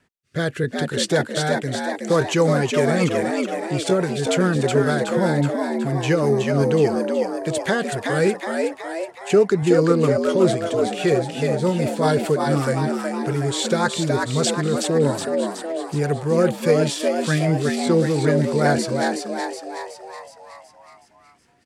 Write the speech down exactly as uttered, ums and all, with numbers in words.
Patrick took a step back and thought Joe might get angry. He started to turn to go back home when Joe opened the door. "It's Patrick, right?" Joe could be a little imposing to a kid. He was only five foot nine, but he was stocky with muscular forearms. He had a broad face framed with silver-rimmed glasses.